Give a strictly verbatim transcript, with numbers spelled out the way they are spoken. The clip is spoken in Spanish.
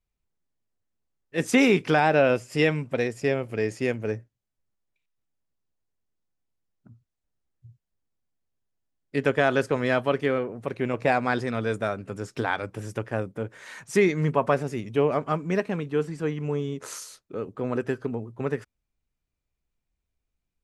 Eh, Sí, claro, siempre, siempre, siempre. Y toca darles comida porque, porque uno queda mal si no les da. Entonces, claro, entonces toca. to- Sí, mi papá es así. Yo, a- a- mira que a mí yo sí soy muy. eh, ¿Cómo le te, cómo, cómo te